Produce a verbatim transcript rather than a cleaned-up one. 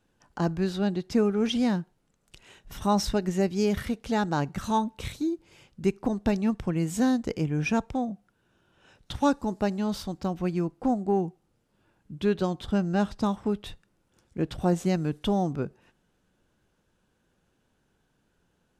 a besoin de théologiens. François Xavier réclame à grands cris des compagnons pour les Indes et le Japon. Trois compagnons sont envoyés au Congo. Deux d'entre eux meurent en route. Le troisième tombe